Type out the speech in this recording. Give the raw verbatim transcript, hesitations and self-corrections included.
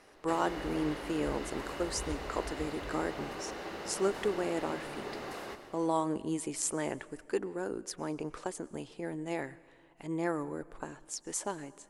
Broad green fields and closely cultivated gardens sloped away at our feet, a long, easy slant with good roads winding pleasantly here and there, and narrower paths besides.